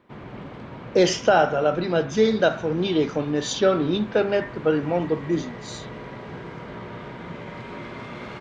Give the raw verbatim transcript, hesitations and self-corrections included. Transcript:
È stata la prima azienda a fornire connessioni internet per il mondo business.